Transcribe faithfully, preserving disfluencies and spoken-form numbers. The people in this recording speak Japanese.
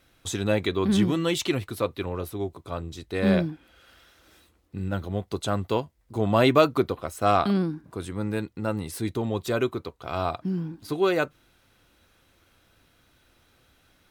しれないけど、うん、自分の意識の低さっていうのを俺はすごく感じて、うん、なんかもっとちゃんとこうマイバッグとかさ、うん、こう自分で何水筒持ち歩くとか、うん、そこはやっ